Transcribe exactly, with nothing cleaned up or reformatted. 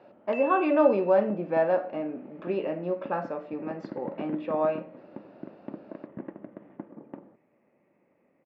As in, how do you know we won't develop and breed a new class of humans who enjoy